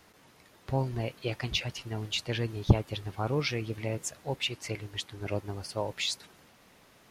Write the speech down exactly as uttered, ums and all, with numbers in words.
Полное и окончательное уничтожение ядерного оружия является общей целью международного сообщества.